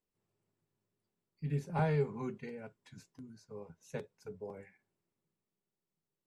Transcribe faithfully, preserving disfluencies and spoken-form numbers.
"It is I who dare to do so," said the boy.